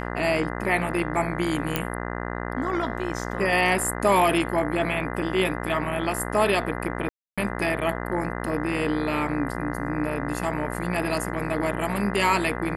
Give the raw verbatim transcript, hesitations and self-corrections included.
è Il treno dei bambini, Non l'ho visto. che è storico ovviamente. Lì entriamo nella storia perché praticamente è il racconto della, mm, diciamo, fine della seconda guerra mondiale, quindi